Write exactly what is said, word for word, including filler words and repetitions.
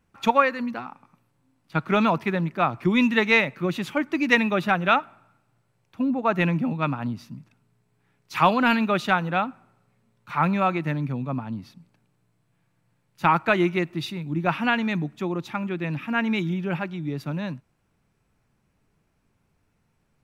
적어야 됩니다. 자, 그러면 어떻게 됩니까? 교인들에게 그것이 설득이 되는 것이 아니라 통보가 되는 경우가 많이 있습니다. 자원하는 것이 아니라 강요하게 되는 경우가 많이 있습니다. 자, 아까 얘기했듯이 우리가 하나님의 목적으로 창조된 하나님의 일을 하기 위해서는